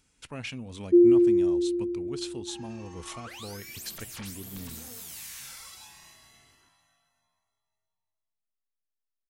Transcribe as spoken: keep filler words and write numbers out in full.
expression was like nothing else but the wistful smile of a fat boy expecting good news.